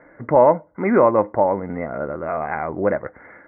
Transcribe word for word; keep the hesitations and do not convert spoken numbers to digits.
Paul. I mean, we all love Paul and uh, uh, whatever.